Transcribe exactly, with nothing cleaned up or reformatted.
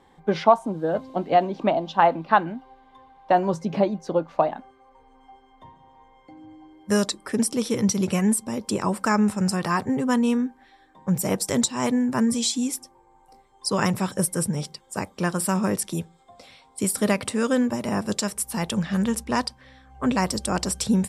beschossen wird und er nicht mehr entscheiden kann, dann muss die K I zurückfeuern. Wird künstliche Intelligenz bald die Aufgaben von Soldaten übernehmen und selbst entscheiden, wann sie schießt? So einfach ist es nicht, sagt Larissa Holski. Sie ist Redakteurin bei der Wirtschaftszeitung Handelsblatt und leitet dort das Team